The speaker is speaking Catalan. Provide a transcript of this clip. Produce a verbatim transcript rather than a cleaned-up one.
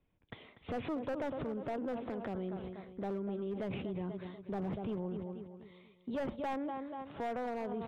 S'ha soltat els frontals dels tancaments, d'alumini, d'eixida, de vestíbul. I estan fora de la